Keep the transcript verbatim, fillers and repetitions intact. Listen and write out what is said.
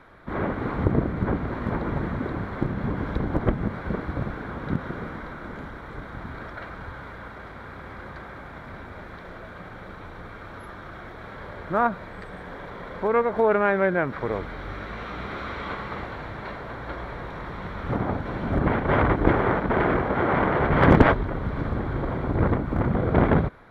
Na, forog a kormány, vagy nem forog?